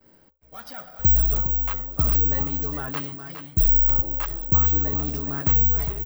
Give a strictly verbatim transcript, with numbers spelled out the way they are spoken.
Watch out. Watch out. Uh, why don't you let me do my thing? Uh, why don't you let me do my thing?